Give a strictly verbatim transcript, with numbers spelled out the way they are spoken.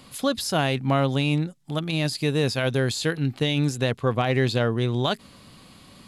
Flip side, Marlene, let me ask you this. Are there certain things that providers are reluctant